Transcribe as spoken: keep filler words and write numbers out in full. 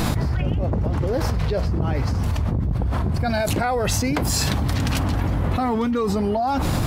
Well, this is just nice. It's gonna have power seats, power windows and lock,